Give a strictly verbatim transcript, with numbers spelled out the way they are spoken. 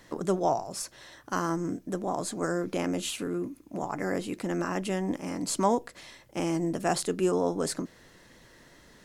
the walls. Um, the walls were damaged through water, as you can imagine, and smoke, and the vestibule was completely